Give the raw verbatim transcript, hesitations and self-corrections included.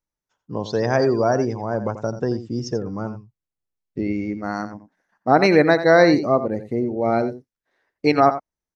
No se deja ayudar y joder, es bastante difícil, hermano. Sí, mano. Mano, y ven acá y, ah, pero es que igual, y no,